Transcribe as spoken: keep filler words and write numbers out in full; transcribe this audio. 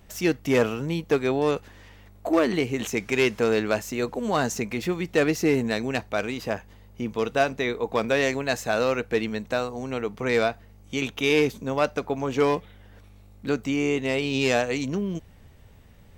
vacío tiernito que vos... ¿Cuál es el secreto del vacío? ¿Cómo hacen? Que yo, viste, a veces en algunas parrillas importantes o cuando hay algún asador experimentado, uno lo prueba y el que es novato como yo lo tiene ahí y nunca